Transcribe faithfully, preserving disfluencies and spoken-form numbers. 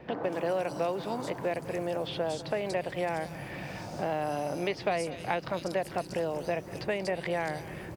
Ik ben er heel erg boos om. Ik werk er inmiddels uh, tweeëndertig jaar. Uh, mits wij uitgaan van dertig april, werk ik tweeëndertig jaar